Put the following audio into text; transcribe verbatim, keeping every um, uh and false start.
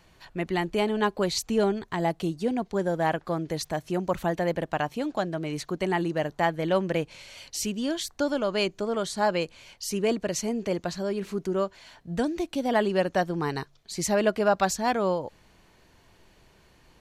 Me plantean una cuestión a la que yo no puedo dar contestación por falta de preparación cuando me discuten la libertad del hombre. Si Dios todo lo ve, todo lo sabe, si ve el presente, el pasado y el futuro, ¿dónde queda la libertad humana? ¿Si sabe lo que va a pasar o...?